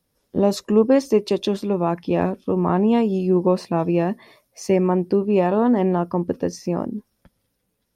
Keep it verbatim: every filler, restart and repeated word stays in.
Los clubes de Checoslovaquia, Rumania y Yugoslavia se mantuvieron en la competición.